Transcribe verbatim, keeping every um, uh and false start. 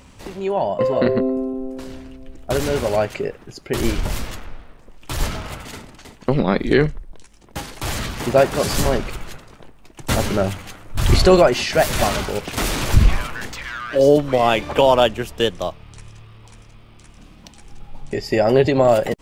New art as well. I don't know if I like it. It's pretty. I don't like you. He's like got some like. I don't know. He's still got his Shrek banner, but. Oh my god! I just did that. You see, I'm gonna do my.